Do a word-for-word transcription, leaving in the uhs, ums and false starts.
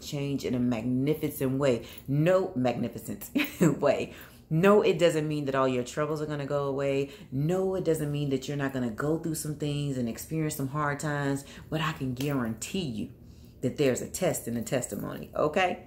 change in a magnificent way. No, magnificent way. No, it doesn't mean that all your troubles are going to go away. No, it doesn't mean that you're not going to go through some things and experience some hard times. But I can guarantee you that there's a test in the testimony, okay?